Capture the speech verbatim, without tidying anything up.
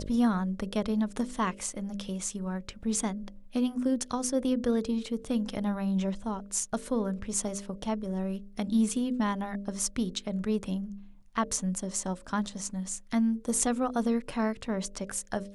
beyond the getting of the facts in the case you are to present. It includes also the ability to think and arrange your thoughts, a full and precise vocabulary, an easy manner of speech and breathing, absence of self-consciousness, and the several other characteristics of